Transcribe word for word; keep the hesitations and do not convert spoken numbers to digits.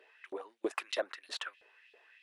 Will with contempt in his tone.